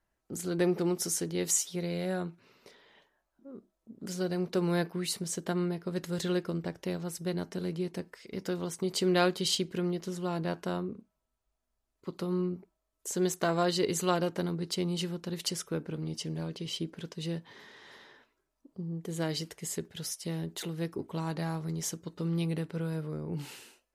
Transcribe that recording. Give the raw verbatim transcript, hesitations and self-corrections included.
vzhledem k tomu, co se děje v Sýrii a vzhledem k tomu, jak už jsme se tam jako vytvořili kontakty a vazby na ty lidi, tak je to vlastně čím dál těžší pro mě to zvládat a potom se mi stává, že i zvládat ten obyčejný život tady v Česku je pro mě čím dál těžší, protože ty zážitky si prostě člověk ukládá a oni se potom někde projevujou.